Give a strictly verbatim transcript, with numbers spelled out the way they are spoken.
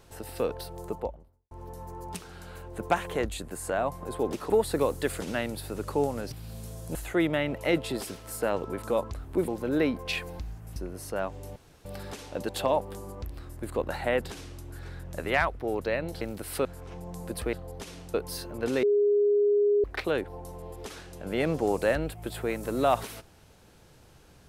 the foot, the bottom. The back edge of the sail is what we call. We've also got different names for the corners. The three main edges of the sail that we've got, we've got the leech to the sail. At the top, we've got the head. At the outboard end, in the foot, between the foot and the leech, clew. And the inboard end, between the luff